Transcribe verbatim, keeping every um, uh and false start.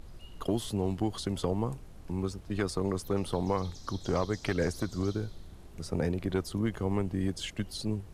großen Umbruchs im Sommer. Man muss natürlich auch sagen, dass da im Sommer gute Arbeit geleistet wurde. Da sind einige dazugekommen, die jetzt stützen,